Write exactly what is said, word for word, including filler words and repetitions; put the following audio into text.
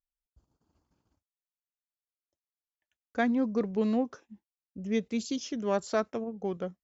конек горбунок две тысячи двадцатого года